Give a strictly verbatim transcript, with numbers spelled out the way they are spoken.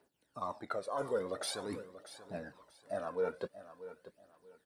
uh, because I'm going to look silly, and, and I'm going to, and I'm going to, and I'm going to.